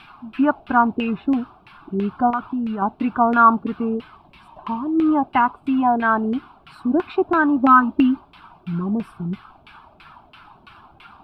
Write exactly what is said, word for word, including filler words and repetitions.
दिव्यप्रान्तेषु एकाकी यात्रिकाणां कृते स्थानीय टैक्सी यानानि सुरक्षितानि वा इति मम सन्देहः।